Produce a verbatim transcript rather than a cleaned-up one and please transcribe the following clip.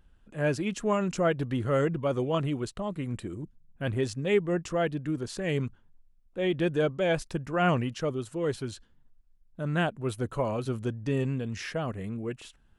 As each one tried to be heard by the one he was talking to, and his neighbor tried to do the same, they did their best to drown each other's voices, and that was the cause of the din and shouting which